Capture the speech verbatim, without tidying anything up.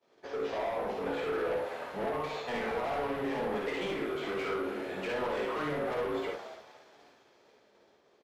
the top of the material. Once in collaboration with heaters, which are generally pre-imposed